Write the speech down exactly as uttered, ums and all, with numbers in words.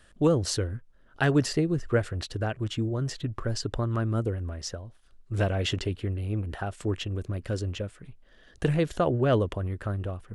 Well, sir, I would say with reference to that which you once did press upon my mother and myself, that I should take your name and have fortune with my cousin Geoffrey, that I have thought well upon your kind offer